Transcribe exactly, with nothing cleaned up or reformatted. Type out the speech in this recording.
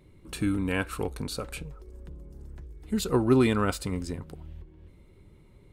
to natural conception. Here's a really interesting example.